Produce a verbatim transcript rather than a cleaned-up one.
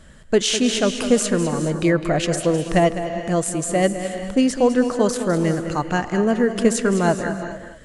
But she shall kiss her mamma, dear precious little pet, Elsie said. Please hold her close for a minute, Papa, and let her kiss her mother.